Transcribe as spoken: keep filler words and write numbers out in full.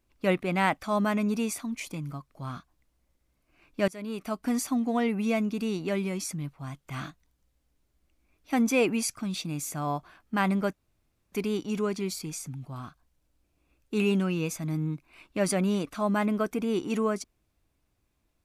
열 배나 더 많은 일이 성취된 것과 여전히 더 큰 성공을 위한 길이 열려 있음을 보았다. 현재 위스콘신에서 많은 것들이 이루어질 수 있음과 일리노이에서는 여전히 더 많은 것들이 이루어질